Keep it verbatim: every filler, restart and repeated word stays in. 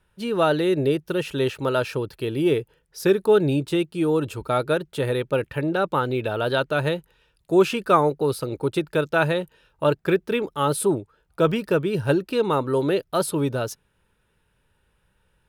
तेजी वाले नेत्रश्लेष्मला शोथ के लिए, सिर को नीचे की ओर झुकाकर चेहरे पर ठंडा पानी डाला जाता है, कोशिकाओं को संकुचित करता है, और कृत्रिम आँसू, कभी कभी हल्के मामलों में असुविधा से